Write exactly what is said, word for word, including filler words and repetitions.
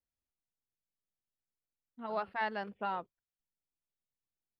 هو فعلا صعب.